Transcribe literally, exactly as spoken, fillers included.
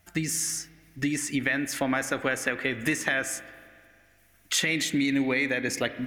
these these events for myself where I say, okay, this has changed me in a way that is like